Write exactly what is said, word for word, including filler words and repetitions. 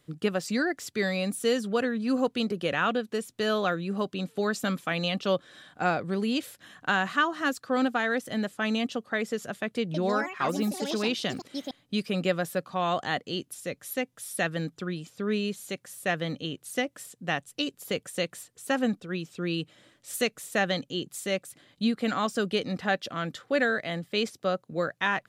give us your experiences. What are you hoping to get out of this bill? Are you hoping for some financial uh, relief? Uh, how has coronavirus and the financial crisis affected your, your housing situation? situation? You can give us a call at eight six six, seven three three, six seven eight six. That's eight six six, seven three three, six seven eight six. You can also get in touch on Twitter and Facebook. We're at